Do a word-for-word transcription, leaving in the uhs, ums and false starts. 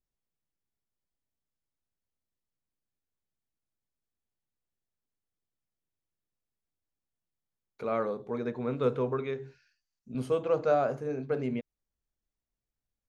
Claro, porque te comento esto, porque nosotros, está, este emprendimiento